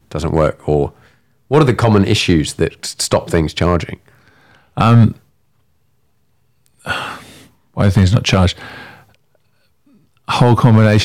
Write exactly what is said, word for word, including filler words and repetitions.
doesn't work? Or what are the common issues that stop things charging? Um, why are things not charged? A whole combination